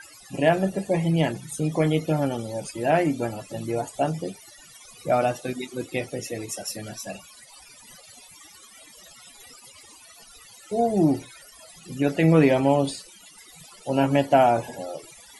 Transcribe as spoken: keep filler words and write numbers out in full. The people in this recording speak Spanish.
Realmente fue genial. Cinco añitos en la universidad y bueno, aprendí bastante y ahora estoy viendo qué especialización hacer. Uh, yo tengo, digamos, unas metas eh,